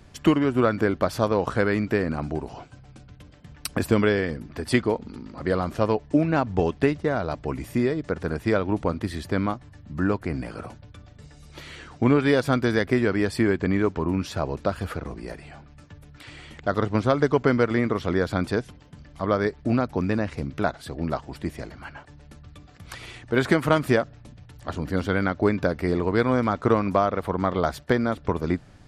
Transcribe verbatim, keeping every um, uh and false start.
Disturbios durante el pasado Ge veinte en Hamburgo. Este hombre, este chico, había lanzado una botella a la policía y pertenecía al grupo antisistema Bloque Negro. Unos días antes de aquello había sido detenido por un sabotaje ferroviario. La corresponsal de COPE en Berlín, Rosalía Sánchez, habla de una condena ejemplar, según la justicia alemana. Pero es que en Francia, Asunción Serena cuenta que el gobierno de Macron va a reformar las penas por delitos